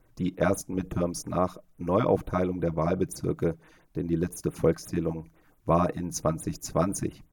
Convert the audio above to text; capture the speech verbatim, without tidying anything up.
die ersten Midterms nach Neuaufteilung der Wahlbezirke, denn die letzte Volkszählung war in zwanzig zwanzig.